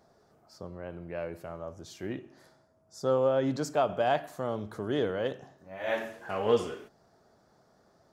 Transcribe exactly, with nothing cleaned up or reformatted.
Some random guy we found off the street. So uh, you just got back from Korea, right? Yeah. How was it?